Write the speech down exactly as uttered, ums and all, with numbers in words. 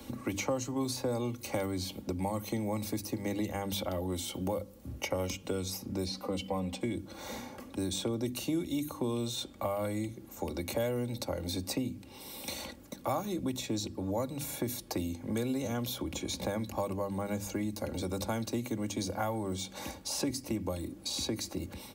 Rechargeable cell carries the marking one hundred fifty milliamp hours. What charge does this correspond to? So the Q equals I for the current times the T. I, which is one hundred fifty milliamps, which is ten power to the minus three times the time taken, which is hours, sixty by sixty.